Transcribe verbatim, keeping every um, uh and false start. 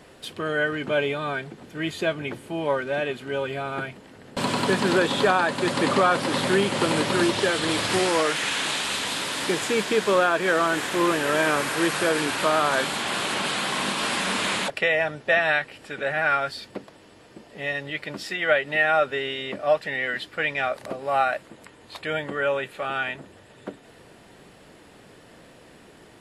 Spur everybody on. three seventy-four, that is really high. This is a shot just across the street from the three seventy-four. You can see people out here aren't fooling around. three seventy-five. Okay, I'm back to the house, and you can see right now the alternator is putting out a lot. It's doing really fine.